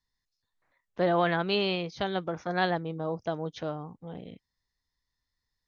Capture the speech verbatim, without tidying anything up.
Pero bueno, a mí, yo en lo personal, a mí me gusta mucho. eh,